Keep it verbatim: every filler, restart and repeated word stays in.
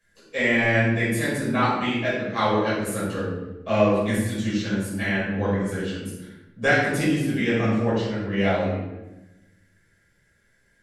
and they tend to not be at the power epicenter of institutions and organizations. That continues to be an unfortunate reality.